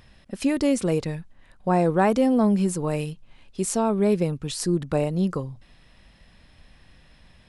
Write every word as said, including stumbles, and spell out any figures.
A few days later, while riding along his way, he saw a raven pursued by an eagle.